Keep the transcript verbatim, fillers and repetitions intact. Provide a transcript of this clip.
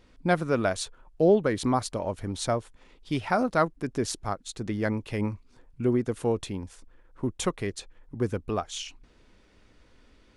Nevertheless, always master of himself, he held out the dispatch to the young king, Louis the fourteenth, who took it with a blush.